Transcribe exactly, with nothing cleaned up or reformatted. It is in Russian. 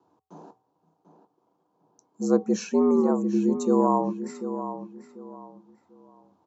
Запиши меня в видеоаудио.